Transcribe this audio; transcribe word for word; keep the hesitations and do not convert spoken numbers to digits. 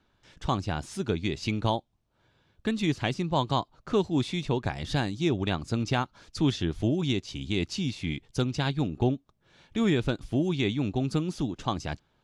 创下四个月新高。根据财新报告，客户需求改善，业务量增加，促使服务业企业继续增加用工。六月份服务业用工增速创下